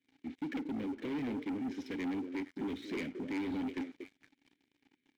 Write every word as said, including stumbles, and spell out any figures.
Implica como autores, aunque no necesariamente lo sean, porque ellos manifestan.